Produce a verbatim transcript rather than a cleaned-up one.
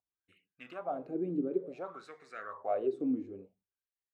Nindeeba abantu baingi barikujaguza okuzaarwa kwa Yesu omujuni.